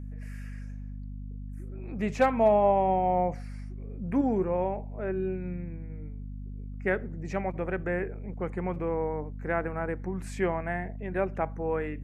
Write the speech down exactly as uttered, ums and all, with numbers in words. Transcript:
diciamo duro, che diciamo dovrebbe in qualche modo creare una repulsione, in realtà poi